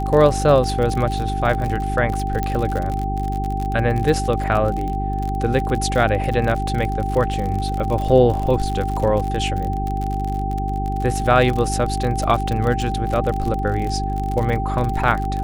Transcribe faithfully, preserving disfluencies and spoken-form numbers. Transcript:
Coral sells for as much as five hundred francs per kilogram, and in this locality, the liquid strata hit enough to make the fortunes of a whole host of coral fishermen. This valuable substance often merges with other polypores, forming compact,